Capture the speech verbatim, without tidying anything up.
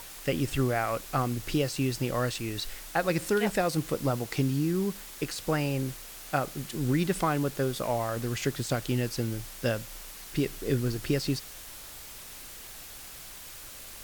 that you threw out, um, the P S Us and the R S Us, at like a thirty thousand yeah. foot level, can you explain, uh, redefine what those are, the restricted stock units and the, the P, it was a P S Us?